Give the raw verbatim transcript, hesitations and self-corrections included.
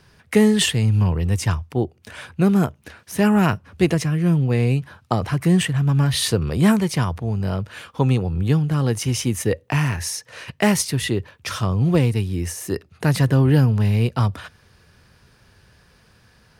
跟随某人的脚步。那么 Sarah 被大家认为呃，她跟随她妈妈什么样的脚步呢？后面我们用到了介系词 as， as 就是成为的意思。大家都认为啊、呃